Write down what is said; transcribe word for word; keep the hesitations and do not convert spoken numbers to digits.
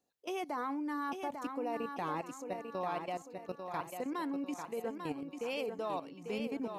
ed ha una ed particolarità, una particolarità rispetto agli altri podcaster, ma non vi svelo niente e do il benvenuto